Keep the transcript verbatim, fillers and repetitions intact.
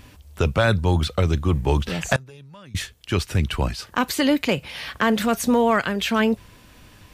the bad bugs are the good bugs, yes. and they might just think twice. Absolutely. And what's more, I'm trying